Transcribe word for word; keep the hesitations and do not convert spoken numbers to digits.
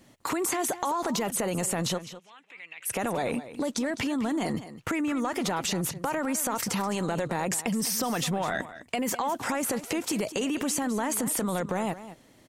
Quince has all the jet-setting essentials getaway, like European linen, premium luggage options, buttery soft Italian leather bags, and so much more. And is all priced at fifty to eighty percent less than similar brands.